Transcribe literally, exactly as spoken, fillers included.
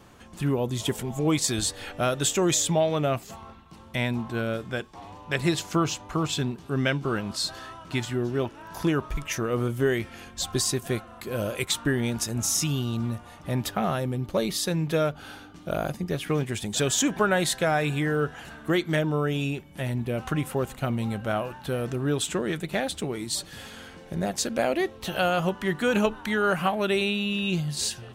through all these different voices. Uh, the story's small enough, and uh, that that his first-person remembrance gives you a real clear picture of a very specific uh, experience and scene and time and place, and uh, uh, I think that's really interesting. So super nice guy here, great memory, and uh, pretty forthcoming about uh, the real story of the castaways. And that's about it. Uh, hope you're good. Hope your holidays